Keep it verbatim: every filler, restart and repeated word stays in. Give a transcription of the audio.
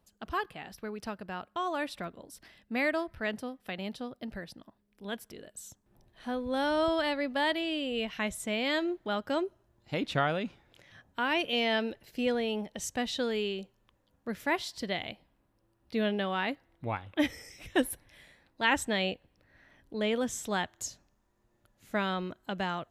a podcast where we talk about all our struggles, marital, parental, financial, and personal. Let's do this. Hello, everybody. Hi, Sam. Welcome. Hey, Charlie. I am feeling especially refreshed today. Do you want to know why? Why? Because last night, Layla slept from about